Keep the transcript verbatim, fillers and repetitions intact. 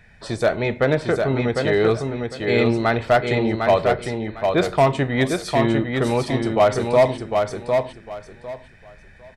is that may benefit from the materials in manufacturing new products. This contributes to promoting device adoption.